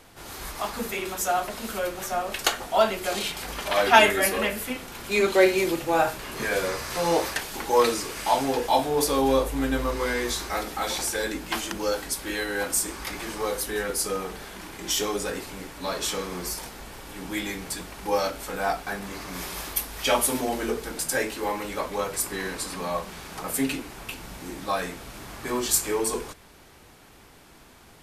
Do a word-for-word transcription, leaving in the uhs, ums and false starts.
I can feed myself, I can clothe myself. I live on it. Paid rent and everything. You agree you would work? Yeah. For because I'm, I've also worked for minimum wage, and as she said, it gives you work experience. It, it gives you work experience, so it shows that you can, like, it shows you're willing to work for that, and you can. Jobs are more reluctant to take you on when you got work experience as well. And I think it, it like builds your skills up.